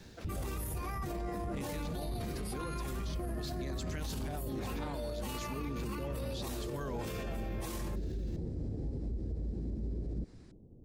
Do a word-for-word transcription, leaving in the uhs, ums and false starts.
In his long military service against principalities, powers, and its rulers of darkness in this world.